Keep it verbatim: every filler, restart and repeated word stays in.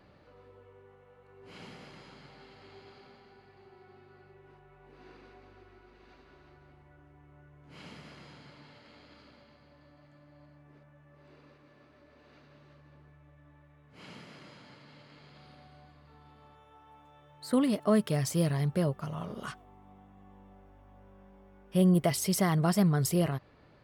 Sulje oikea sierain peukalolla. Hengitä sisään vasemman sierain